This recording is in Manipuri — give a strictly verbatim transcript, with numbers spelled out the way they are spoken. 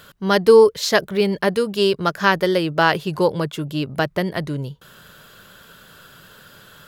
ꯃꯗꯨ ꯁꯛꯔꯤꯟ ꯑꯗꯨꯒꯤ ꯃꯈꯥꯗ ꯂꯩꯕ ꯍꯤꯒꯣꯛ ꯃꯆꯨꯒꯤ ꯕꯇꯟ ꯑꯗꯨꯅꯤ꯫